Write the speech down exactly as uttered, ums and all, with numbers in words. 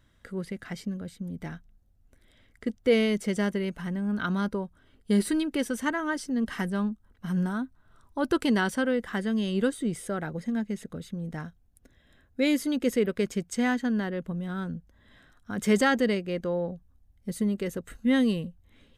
그곳에 가시는 것입니다. 그때 제자들의 반응은 아마도 예수님께서 사랑하시는 가정 맞나? 어떻게 나사로의 가정에 이럴 수 있어? 라고 생각했을 것입니다. 왜 예수님께서 이렇게 제체하셨나를 보면 제자들에게도 예수님께서 분명히